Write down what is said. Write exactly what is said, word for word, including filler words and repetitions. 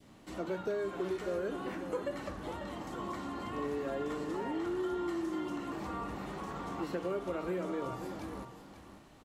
Acá está el culito, ¿eh? Y ahí... Y se come por arriba, amigos.